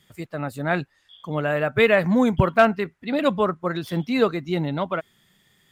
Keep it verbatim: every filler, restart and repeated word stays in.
fiesta nacional como la de la pera es muy importante, primero por, por el sentido que tiene, ¿no? Para